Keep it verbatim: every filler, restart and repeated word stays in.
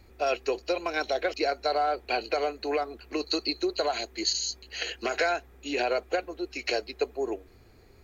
uh, dokter mengatakan di antara bantalan tulang lutut itu telah habis. Maka diharapkan untuk diganti tempurung.